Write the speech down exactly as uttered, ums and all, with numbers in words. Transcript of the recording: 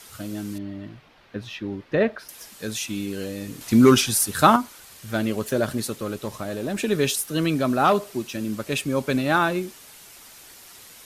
העניין איזשהו טקסט, איזושהי תמלול של שיחה, ואני רוצה להכניס אותו לתוך ה-אל אל אם שלי, ויש סטרימינג גם לאוטפוט, שאני מבקש מ-OpenAI,